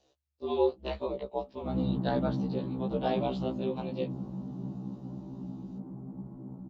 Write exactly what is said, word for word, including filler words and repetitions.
তো দেখো এটা কত মানে ডাইভার্সিটি আর কি, কত ডাইভার্স আছে ওখানে যে